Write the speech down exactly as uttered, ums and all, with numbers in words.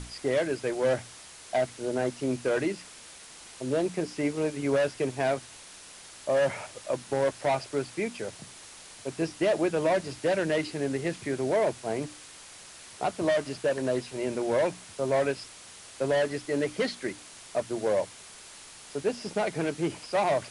scared as they were after the nineteen thirties. And then conceivably the U S can have a, a more prosperous future. But this debt, we're the largest debtor nation in the history of the world, Plain. Not the largest debtor nation in the world, the largest, the largest in the history of the world. So this is not going to be solved